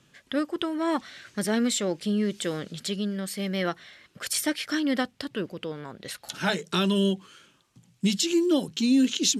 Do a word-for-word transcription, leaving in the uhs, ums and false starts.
ということは、財務省、金融庁、日銀の声明は口先介入だったということなんですか。はい、あの日銀の金融引き締